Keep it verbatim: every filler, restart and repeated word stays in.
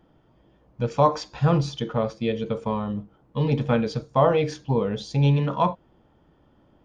The fox pounced across the edge of the farm, only to find a safari explorer singing an opera.